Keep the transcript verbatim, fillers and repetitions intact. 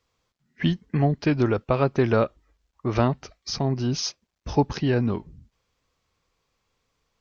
huit montée de la Paratella, vingt, cent dix, Propriano